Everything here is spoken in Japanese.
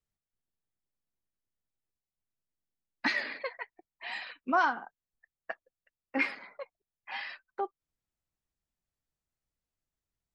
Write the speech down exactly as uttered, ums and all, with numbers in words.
まあ、太っ